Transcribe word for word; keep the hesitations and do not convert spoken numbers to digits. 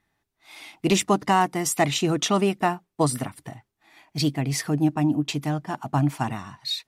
Když potkáte staršího člověka, pozdravte, říkali shodně paní učitelka a pan farář.